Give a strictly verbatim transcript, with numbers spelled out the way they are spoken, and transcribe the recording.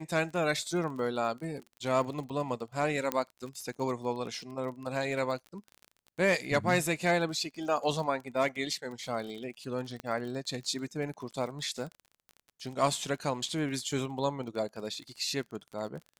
İnternette araştırıyorum böyle abi. Cevabını bulamadım. Her yere baktım. Stack Overflow'lara, şunlara, bunlara her yere baktım. Ve Hı hı. yapay zeka ile bir şekilde o zamanki daha gelişmemiş haliyle, iki yıl önceki haliyle ChatGPT beni kurtarmıştı. Çünkü az süre kalmıştı ve biz çözüm bulamıyorduk arkadaş. İki kişi yapıyorduk abi.